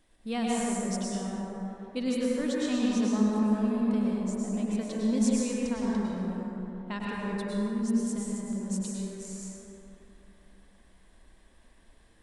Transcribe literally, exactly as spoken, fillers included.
Yes, Mister Bell. It is the first changes among familiar things that make such a mystery of time to one. Afterwards we lose the sense of the mysterious.